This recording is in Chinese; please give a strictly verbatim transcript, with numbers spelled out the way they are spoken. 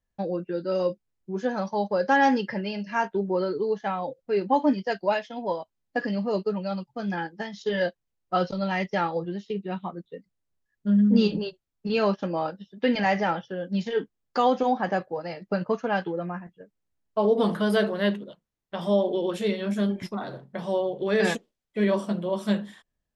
我觉得不是很后悔。当然，你肯定他读博的路上会有，包括你在国外生活，他肯定会有各种各样的困难。但是，呃，总的来讲，我觉得是一个比较好的决定。嗯，你你你有什么？就是对你来讲是你是高中还在国内本科出来读的吗？还是？哦，我本科在国内读的，然后我我是研究生出来的，然后我也是对，就有很多很